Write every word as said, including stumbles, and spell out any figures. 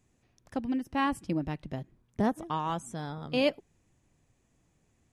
A couple minutes passed. He went back to bed. That's yeah. awesome. It